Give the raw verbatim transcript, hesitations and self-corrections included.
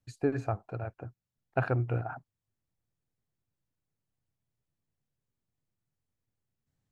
بس تسعة كنت لعبتها آخر.